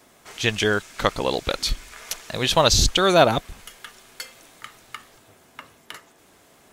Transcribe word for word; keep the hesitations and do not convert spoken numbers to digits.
ginger cook a little bit. And we just want to stir that up.